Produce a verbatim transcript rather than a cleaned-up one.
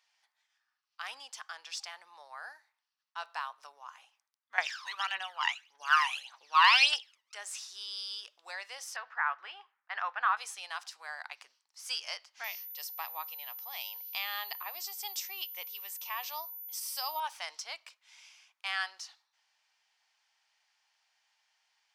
I need to understand more about the why. Right. We want to know why. Why? Why does he wear this so proudly and open, obviously enough to where I could see it, right, just by walking in a plane. And I was just intrigued that he was casual, so authentic, and